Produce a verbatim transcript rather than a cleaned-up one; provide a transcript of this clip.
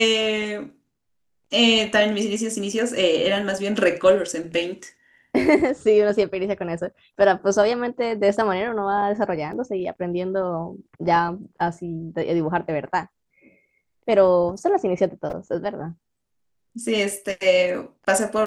Eh, eh, también mis inicios, inicios eh, eran más bien recolors en Paint. Sí, uno siempre inicia con eso. Pero pues obviamente de esta manera uno va desarrollándose y aprendiendo ya así a dibujar de verdad. Pero son las inicios de todos, es verdad. Sí, este, pasé por